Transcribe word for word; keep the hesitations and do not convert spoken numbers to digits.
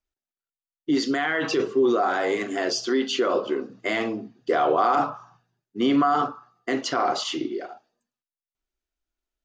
He's married to Fulai and has three children, Angawa, Nima, and Tashiya.